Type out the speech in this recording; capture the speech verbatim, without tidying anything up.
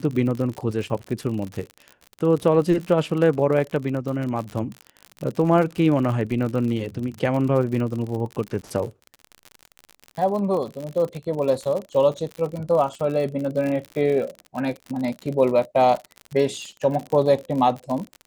কিন্তু বিনোদন খোঁজে সবকিছুর মধ্যে। তো চলচ্চিত্র আসলে বড় একটা বিনোদনের মাধ্যম। আহ, তোমার কি মনে হয় বিনোদন নিয়ে? তুমি কেমন ভাবে বিনোদন উপভোগ করতে চাও? হ্যাঁ বন্ধু, তুমি তো ঠিকই বলেছো। চলচ্চিত্র কিন্তু আসলে বিনোদনের একটি অনেক, মানে কি বলবো, একটা বেশ চমকপ্রদ একটি মাধ্যম।